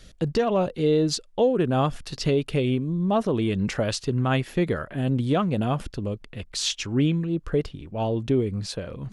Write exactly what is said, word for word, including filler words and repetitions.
Adela is old enough to take a motherly interest in my figure and young enough to look extremely pretty while doing so.